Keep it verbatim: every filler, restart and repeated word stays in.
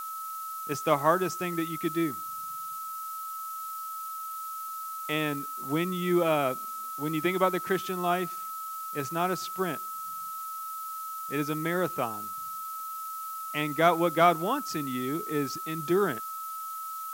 It's the hardest thing that you could do. And when you uh, when you think about the Christian life, it's not a sprint. It is a marathon. And God, what God wants in you is endurance.